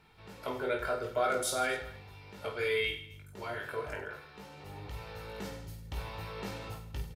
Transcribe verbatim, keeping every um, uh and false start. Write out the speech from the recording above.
I'm going to cut the bottom side of a wire coat hanger.